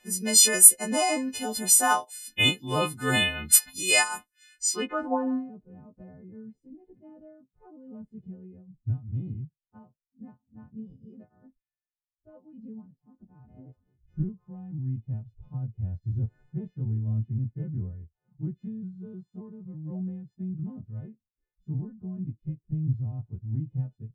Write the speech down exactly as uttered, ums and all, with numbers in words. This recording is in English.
his mistress, and then killed herself. Ain't love grand. Yeah. Sleep with one. Put out there. Your significant other probably wants to kill you. Not me. Oh, no, not me either. But we do want to talk about it. True Crime Recaps podcast is officially launching in February, which is uh, sort of a romance-themed month, right? So we're going to kick things off with recaps that